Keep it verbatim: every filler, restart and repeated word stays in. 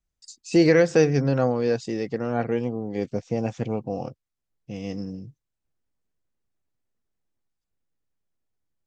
Sí, creo que está diciendo una movida así, de que no la arruinen, como que te hacían hacerlo como en...